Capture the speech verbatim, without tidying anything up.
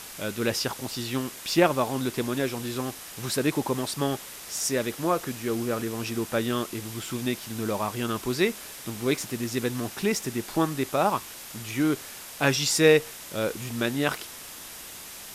euh, de la circoncision, Pierre va rendre le témoignage en disant « Vous savez qu'au commencement, c'est avec moi que Dieu a ouvert l'évangile aux païens et vous vous souvenez qu'il ne leur a rien imposé. » Donc vous voyez que c'était des événements clés, c'était des points de départ. Dieu agissait euh, d'une manière qui